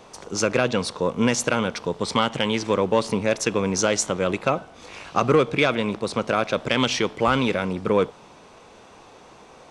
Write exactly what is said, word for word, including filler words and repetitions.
za građansko, nestranačko posmatranje izbora u Bosni i Hercegovini zaista velika, a broj prijavljenih posmatrača premašio planirani broj